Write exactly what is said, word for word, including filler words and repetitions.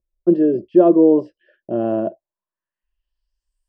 lunges, juggles, uh,